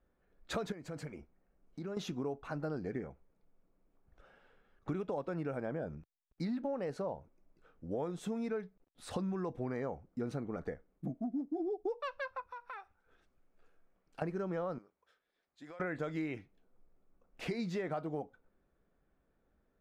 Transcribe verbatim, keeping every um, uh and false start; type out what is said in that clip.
천천히 천천히 이런 식으로 판단을 내려요. 그리고 또 어떤 일을 하냐면 일본에서 원숭이를 선물로 보내요. 연산군한테. 아니 그러면 이거를 저기 케이지에 가두고